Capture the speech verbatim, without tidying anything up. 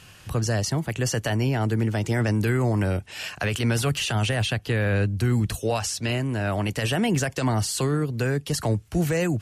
improvisation. Fait que là, cette année, en deux mille vingt et un vingt-deux, on a, avec les mesures qui changeaient à chaque euh, deux ou trois semaines, euh, on n'était jamais exactement sûr de qu'est-ce qu'on pouvait ou